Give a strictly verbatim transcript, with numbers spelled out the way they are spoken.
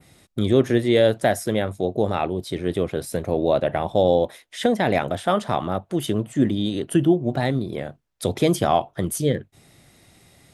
你就直接在四面佛过马路，其实就是 Central World，然后剩下两个商场嘛，步行距离最多五百米，走天桥很近。